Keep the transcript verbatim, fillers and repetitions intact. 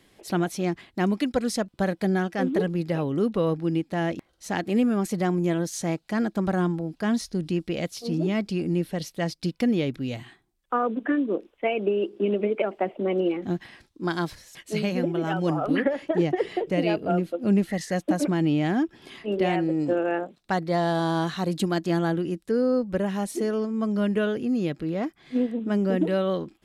Selamat siang. Nah, mungkin perlu saya perkenalkan mm-hmm. terlebih dahulu bahwa Bu Nita saat ini memang sedang menyelesaikan atau merampungkan studi P H D-nya mm-hmm. di Universitas Deakin ya Ibu ya? Oh, bukan Bu, saya di University of Tasmania. Uh, maaf, saya yang melamun Bu. Ya, dari Uni- Universitas Tasmania. Dan ya, pada hari Jumat yang lalu itu berhasil menggondol ini ya Bu ya, menggondol